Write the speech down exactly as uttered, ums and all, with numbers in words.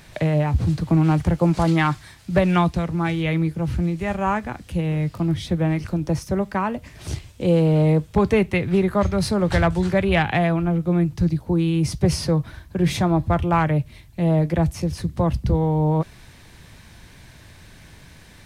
eh, appunto con un'altra compagna ben nota ormai ai microfoni di Arraga, che conosce bene il contesto locale. E potete, vi ricordo solo che la Bulgaria è un argomento di cui spesso riusciamo a parlare eh, grazie al supporto